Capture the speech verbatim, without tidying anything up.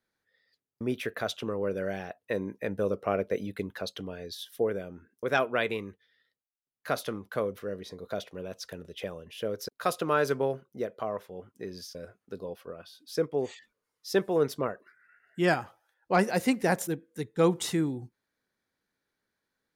meet your customer where they're at and, and build a product that you can customize for them without writing custom code for every single customer. That's kind of the challenge. So it's customizable yet powerful is uh, the goal for us. Simple, simple and smart. Yeah. Well, I, I think that's the, the go-to